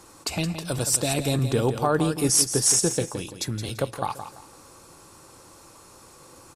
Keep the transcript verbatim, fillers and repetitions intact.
Intent of a stag and doe party is specifically to make a profit.